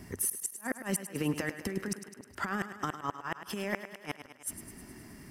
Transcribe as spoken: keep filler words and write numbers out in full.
Start by saving thirty-three percent prime on all eye care and